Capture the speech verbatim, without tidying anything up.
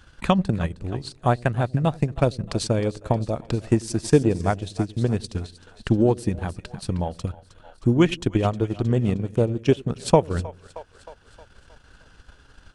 Come to Naples, I can have nothing pleasant to say of the conduct of His Sicilian Majesty's ministers towards the inhabitants of Malta, who wish to be under the dominion of their legitimate sovereign.